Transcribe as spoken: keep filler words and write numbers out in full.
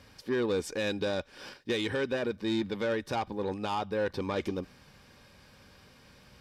fearless. And, uh, yeah, you heard that at the, the very top, a little nod there to Mike and the